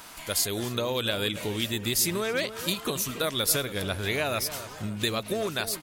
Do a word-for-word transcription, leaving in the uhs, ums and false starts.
la segunda ola del COVID diecinueve y consultarle acerca de las llegadas de vacunas